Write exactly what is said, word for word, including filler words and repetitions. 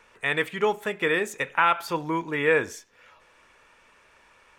And if you don't think it is, it absolutely is.